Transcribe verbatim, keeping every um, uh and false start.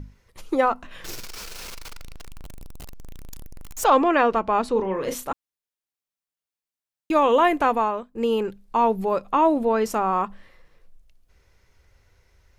Ja se on monella tapaa surullista. Jollain tavalla niin auvo, auvoisaa